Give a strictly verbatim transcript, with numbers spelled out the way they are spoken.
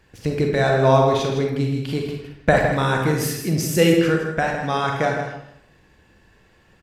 Think about it, I wish I went giggy kick back markers in secret back marker.